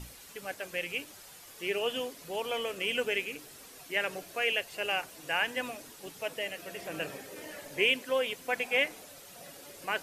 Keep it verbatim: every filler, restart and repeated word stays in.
మట్టం పెరిగి ఈరోజు బోర్లలో నీళ్లు పెరిగి ఇలా ముప్పై లక్షల ధాన్యము ఉత్పత్తి అయినటువంటి సందర్భం. దీంట్లో ఇప్పటికే మా